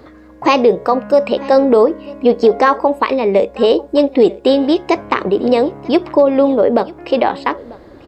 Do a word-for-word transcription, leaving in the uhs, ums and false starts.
Khoe đường cong cơ thể cân đối, dù chiều cao không phải là lợi thế, nhưng Thủy Tiên biết cách tạo điểm nhấn, giúp cô luôn nổi bật khi đọ sắc.